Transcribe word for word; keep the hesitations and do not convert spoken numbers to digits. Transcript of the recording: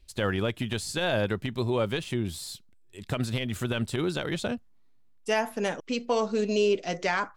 austerity, like you just said, or people who have issues, it comes in handy for them too. Is that what you're saying? Definitely. People who need adapt